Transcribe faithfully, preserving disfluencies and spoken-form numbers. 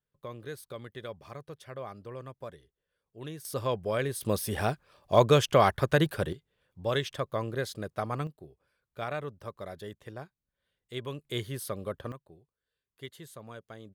କଂଗ୍ରେସ କମିଟିର ଭାରତ ଛାଡ଼ ଆନ୍ଦୋଳନ ପରେ ଉଣେଇଶ ଶହ ବୟାଳିଶ ମସିହା ଅଗଷ୍ଟ ଆଠ ତାରିଖରେ ବରିଷ୍ଠ କଂଗ୍ରେସ ନେତାମାନଙ୍କୁ କାରାରୁଦ୍ଧ କରାଯାଇଥିଲା ଏବଂ ଏହି ସଂଗଠନକୁ କିଛି ସମୟ ପାଇଁ